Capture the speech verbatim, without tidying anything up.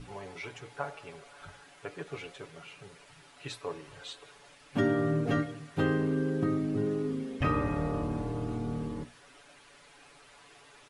w moim życiu takim, jakie to życie w naszej historii jest.